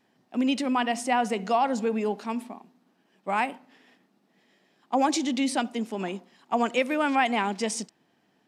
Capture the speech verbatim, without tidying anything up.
And we need to remind ourselves that God is where we all come from, right? I want you to do something for me. I want everyone right now just to